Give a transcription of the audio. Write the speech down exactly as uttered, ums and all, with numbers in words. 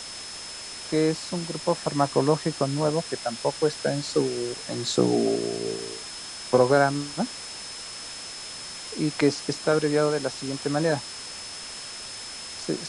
que es un grupo farmacológico nuevo que tampoco está en su, en su programa y que está abreviado de la siguiente manera.